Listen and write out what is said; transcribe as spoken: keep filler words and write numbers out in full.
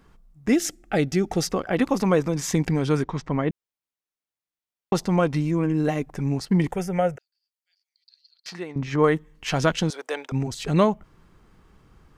this ideal customer, ideal customer is not the same thing as just a customer. What customer do you like the most? Maybe the customers that actually enjoy transactions with them the most. You know,